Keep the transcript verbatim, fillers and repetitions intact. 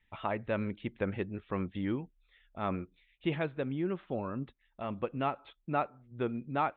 hide them, keep them hidden from view. Um, he has them uniformed, um, but not not the not